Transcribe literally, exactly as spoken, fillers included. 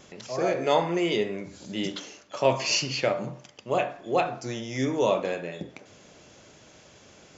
So right. Normally in the coffee shop, what what do you order then?